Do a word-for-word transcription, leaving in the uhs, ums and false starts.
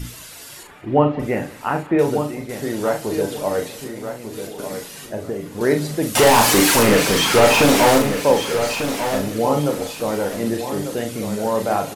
Once again, I feel that Once these again, prerequisites are extremely as they bridge the gap between a construction-owned focus and one that will start our industry thinking more about